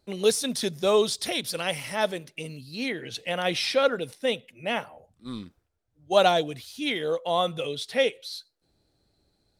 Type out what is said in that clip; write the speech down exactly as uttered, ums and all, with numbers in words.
listened to those tapes, and I haven't in years, and I shudder to think now mm. what I would hear on those tapes.